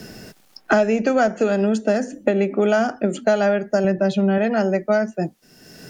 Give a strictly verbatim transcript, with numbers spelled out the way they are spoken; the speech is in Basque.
Aditu batzuen ustez, pelikula euskal abertzaletasunaren aldekoa zen.